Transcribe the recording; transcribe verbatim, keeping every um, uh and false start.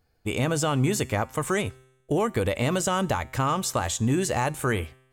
the Amazon Music app for free, or go to amazon dot com slash news ad free.